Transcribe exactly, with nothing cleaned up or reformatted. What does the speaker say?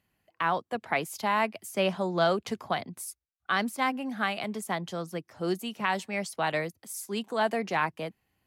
Without the price tag, say hello to Quince. I'm snagging high-end essentials like cozy cashmere sweaters, sleek leather jackets,